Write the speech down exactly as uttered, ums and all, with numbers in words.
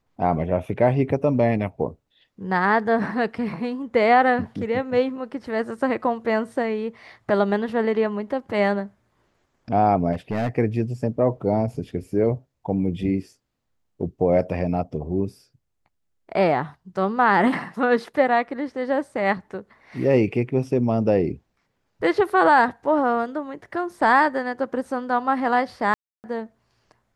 Ah, mas vai ficar rica também, né, pô? Nada, quem dera. Queria mesmo que tivesse essa recompensa aí. Pelo menos valeria muito a pena. Ah, mas quem acredita sempre alcança, esqueceu? Como diz o poeta Renato Russo. É, tomara. Vou esperar que ele esteja certo. E aí, o que que você manda aí? Deixa eu falar. Porra, eu ando muito cansada, né? Tô precisando dar uma relaxada.